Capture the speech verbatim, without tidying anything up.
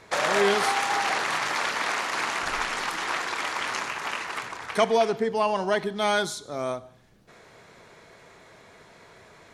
There he is. A couple other people I want to recognize. Uh,